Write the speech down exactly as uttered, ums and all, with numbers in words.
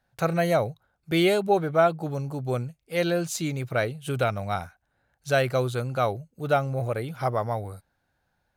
धर्नायाव बेयो बबेबा गुबुन गुबुन एलएलसीनिफ्राय जुदा नङा, जाय गावजों गाव उदां महरै हाबा मावो।